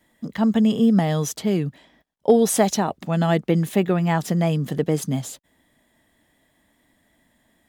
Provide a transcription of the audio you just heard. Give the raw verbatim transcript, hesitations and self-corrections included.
Company emails too, all set up when I'd been figuring out a name for the business.